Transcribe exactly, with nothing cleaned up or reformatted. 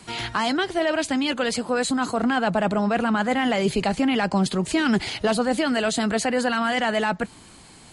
AEMAC celebra este miércoles y jueves una jornada para promover la madera en la edificación y la construcción. La Asociación de los Empresarios de la Madera de la